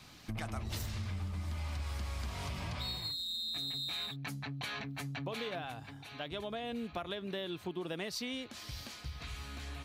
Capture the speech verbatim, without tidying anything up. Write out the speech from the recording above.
Catalunya. Bon dia. D'aquí a un moment parlem del futur de Messi.